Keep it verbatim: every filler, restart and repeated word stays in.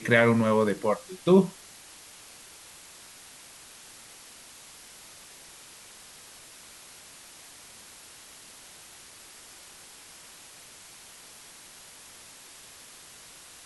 crear un nuevo deporte. ¿Tú?